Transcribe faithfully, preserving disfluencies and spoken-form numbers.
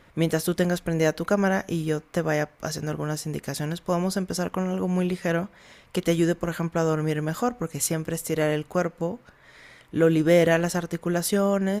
Mientras tú tengas prendida tu cámara y yo te vaya haciendo algunas indicaciones, podemos empezar con algo muy ligero que te ayude, por ejemplo, a dormir mejor, porque siempre estirar el cuerpo lo libera las articulaciones